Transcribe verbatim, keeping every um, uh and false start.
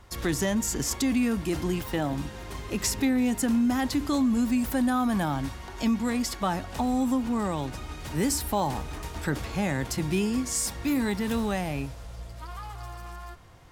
Presents a Studio Ghibli film. Experience a magical movie phenomenon embraced by all the world. This fall, prepare to be spirited away.